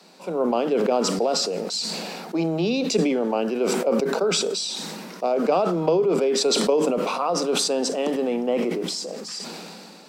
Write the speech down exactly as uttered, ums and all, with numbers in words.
Often reminded of God's blessings, we need to be reminded of, of the curses. Uh, God motivates us both in a positive sense and in a negative sense.